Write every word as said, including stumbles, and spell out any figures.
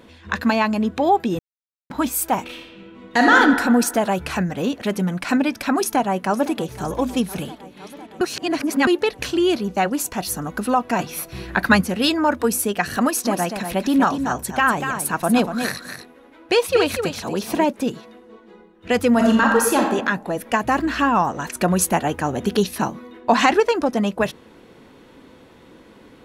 ac mae angen i bob un hwyster. Yma yn Cymwysterau Cymru, rydym yn cymryd cymwysterau galfydigaethol o ddifri. Yw'n eich gwybr clir i ddewis person o gyflogaeth, ac maent yr un mor bwysig a chymwysterau cyffredinol fel tygau a safon uwch. Beth yw eich dull o weithredu? Rydym wedi mabwysiadu agwedd gadarnhaol at gymwysterau galwedigaethol, oherwydd ein bod yn ei gwerth